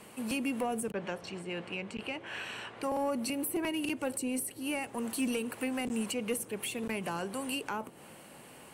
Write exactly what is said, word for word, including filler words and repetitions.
ये भी बहुत ज़बरदस्त चीज़ें होती हैं, ठीक है। तो जिनसे मैंने ये परचेज़ की है उनकी लिंक भी मैं नीचे डिस्क्रिप्शन में डाल दूँगी, आप